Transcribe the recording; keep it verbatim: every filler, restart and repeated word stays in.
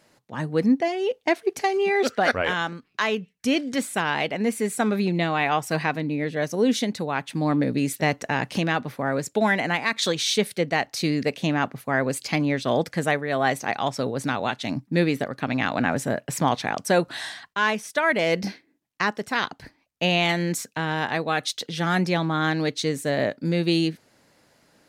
why wouldn't they every ten years? But right. um, I did decide, and this is, some of you know, I also have a New Year's resolution to watch more movies that uh, came out before I was born. And I actually shifted that to that came out before I was ten years old, because I realized I also was not watching movies that were coming out when I was a, a small child. So I started at the top, and uh, I watched Jeanne Dielman, which is a movie